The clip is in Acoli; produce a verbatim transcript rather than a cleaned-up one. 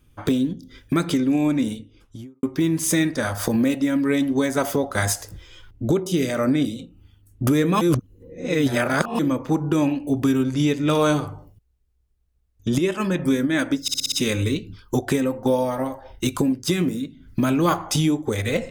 piny ma kilwongo ni European Center for Medium Range Weather Forecast gotyero ni dwe ma e yara ma pod dong obedo liet loyo. Liero me dwe me abichiel okelo goro i kom jami ma lwak tiyo kwede